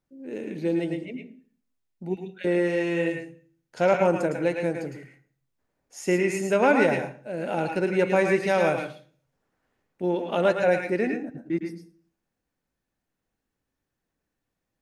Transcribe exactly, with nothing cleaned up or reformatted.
e, üzerine gideyim. Bu e, Kara Panter, Black Panther serisinde var ya, e, arkada bir yapay zeka var. Bu ana karakterin bir